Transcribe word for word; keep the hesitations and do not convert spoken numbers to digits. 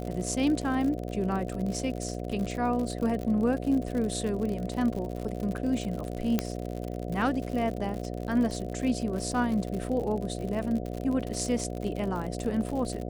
At the same time, July twenty-sixth, King Charles, who had been working through Sir William Temple for the conclusion of peace, now declared that, unless the treaty was signed before August eleventh, he would assist the Allies to enforce it.